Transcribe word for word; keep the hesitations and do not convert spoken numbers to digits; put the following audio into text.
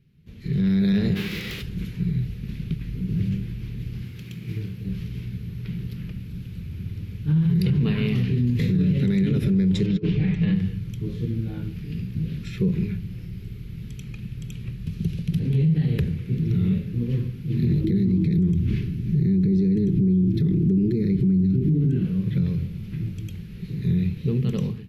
F mày cái này nó là phần mềm chuyên dụng à. Xuống cái này thì kệ nó, cái dưới này mình chọn đúng cái ấy của mình rồi, rồi. Đúng tọa độ.